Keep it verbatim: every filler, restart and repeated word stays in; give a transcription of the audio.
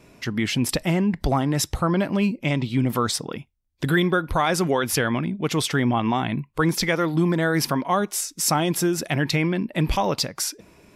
contributions to end blindness permanently and universally. The Greenberg Prize Award Ceremony, which will stream online, brings together luminaries from arts, sciences, entertainment, and politics